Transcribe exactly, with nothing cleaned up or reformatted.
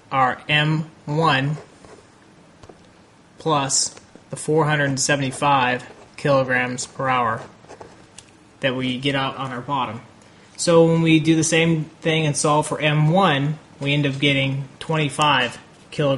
our M one plus the four hundred seventy-five kilograms per hour that we get out on our bottom. So when we do the same thing and solve for M one, we end up getting twenty-five kilograms